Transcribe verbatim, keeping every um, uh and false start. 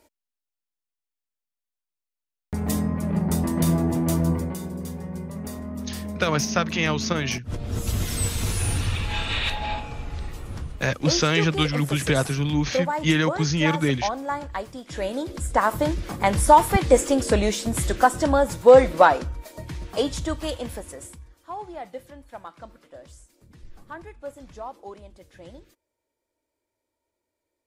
Então, mas você sabe quem é o Sanji? É, o Sanji é dos grupos de piratas do Luffy e ele é o cozinheiro deles. Online I T training, staffing and software testing solutions to customers worldwide. H two K Infosys. How we are different from our competitors. one hundred percent job oriented training.